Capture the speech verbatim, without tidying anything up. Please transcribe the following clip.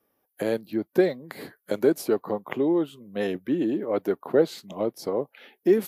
And you think, and that's your conclusion maybe, or the question also, if